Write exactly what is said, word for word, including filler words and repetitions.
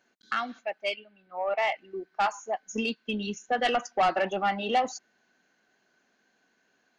Ha un fratello minore, Lucas, slittinista della squadra giovanile austriaca.